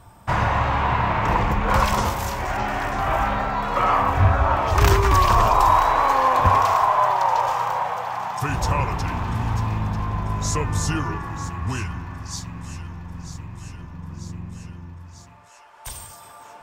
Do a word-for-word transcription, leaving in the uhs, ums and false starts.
Fatality. Sub-Zero wins.